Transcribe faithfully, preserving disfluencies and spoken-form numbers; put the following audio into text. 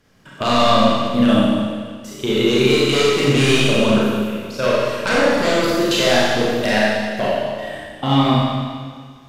Um, you know, it, it, it can be a wonderful thing. So I will close the chat with that thought. Um,